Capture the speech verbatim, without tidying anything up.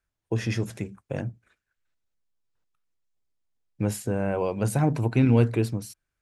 خشي شفتي فاهم. بس آه، بس احنا متفقين ان وايت كريسماس